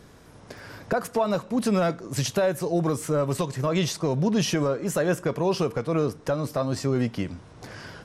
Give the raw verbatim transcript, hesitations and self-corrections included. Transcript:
Как в планах Путина сочетается образ высокотехнологического будущего и советское прошлое, в которое тянут страну силовики?